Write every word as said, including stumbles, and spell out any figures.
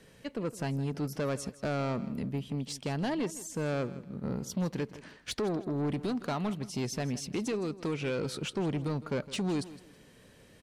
Они идут сдавать э, биохимический анализ, э, смотрят, что у ребенка, а может быть и сами себе делают тоже, что у ребенка, чего